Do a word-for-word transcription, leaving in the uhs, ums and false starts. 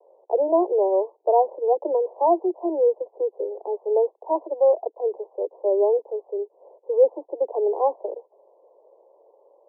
I do not know, but I should recommend five or ten years of teaching as the most profitable apprenticeship for a young person who wishes to become an author.